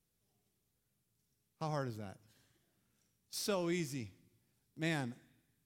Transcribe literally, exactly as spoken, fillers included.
How hard is that? So easy. Man,